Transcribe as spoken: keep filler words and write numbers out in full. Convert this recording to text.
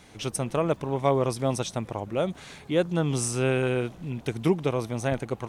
że centrale próbowały rozwiązać ten problem. Jednym z tych dróg do rozwiązania tego